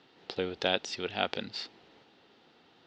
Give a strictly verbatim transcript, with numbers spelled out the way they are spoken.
play with that, see what happens.